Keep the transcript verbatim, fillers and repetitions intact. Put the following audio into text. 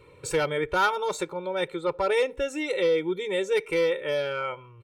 se la meritavano, secondo me, chiusa parentesi. E l'Udinese che ehm,